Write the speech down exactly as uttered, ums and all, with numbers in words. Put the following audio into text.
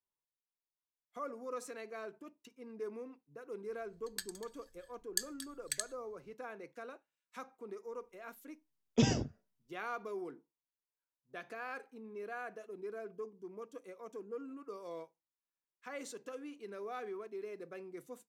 hol wuro Sénégal totti inde mum daɗodiral dogdu moto e oto lolluɗo baɗowo hitande kala hakkunde Europe e Afrique jaabawol Dakar innira daɗodiral dogdu moto e oto lolluɗo o hay so tawi ina wawi waɗirede bange fof